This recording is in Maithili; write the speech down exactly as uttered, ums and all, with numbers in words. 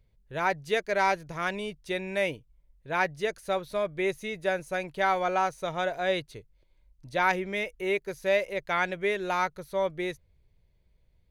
राज्यक राजधानी चेन्नइ, राज्यक सबसँ बेसी जनसङ्ख्यावला शहर अछि, जाहिमे एक सए एकानबे लाखसँ बेसी।